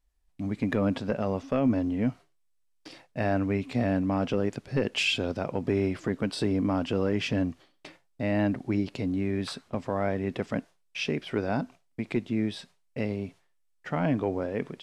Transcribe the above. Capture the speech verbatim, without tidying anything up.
And we can go into the L F O menu and we can modulate the pitch. So that will be frequency modulation. And we can use a variety of different shapes for that. We could use a triangle wave, which